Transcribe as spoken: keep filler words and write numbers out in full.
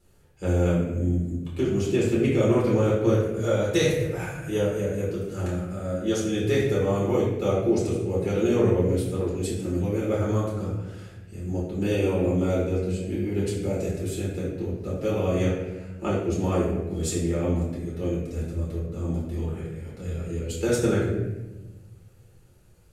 Kysymys tietysti, mikä on nuorten maajoukkueen tehtävä. Ja, ja, ja tota, jos niiden tehtävä on voittaa kuusitoistavuotiaiden Euroopan mestaruus, niin sitten meillä on vielä vähän matkaa. Ja, mutta me ei olla määritelty yhdeksi päätehtäväksi että tuottaa pelaajia aikuismaajoukkueisiin ja ammatti, ja toinen tehtävä tuottaa ammattiurheilijoita. Ja, ja jos tästä näkyy